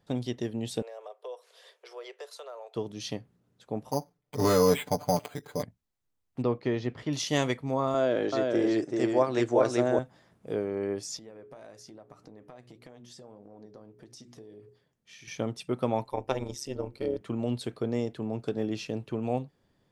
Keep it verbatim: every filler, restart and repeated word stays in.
Personne qui était venu sonner à ma porte. Je voyais personne alentour du chien. Tu comprends? Ouais, ouais, je comprends le truc, ouais. Donc, euh, j'ai pris le chien avec moi. euh, J'étais euh, j'étais été voir les voir les voisins. euh, s'il y avait pas, s'il appartenait pas à quelqu'un. Tu sais, on, on est dans une petite. euh, je je suis un petit peu comme en campagne ici, donc euh, tout le monde se connaît, tout le monde connaît les chiens de tout le monde.